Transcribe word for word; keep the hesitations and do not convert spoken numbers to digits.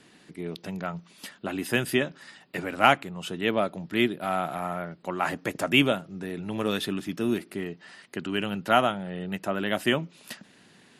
que obtengan las licencias. Es verdad que no se lleva a cumplir a, a, con las expectativas del número de solicitudes que, que tuvieron entrada en esta delegación,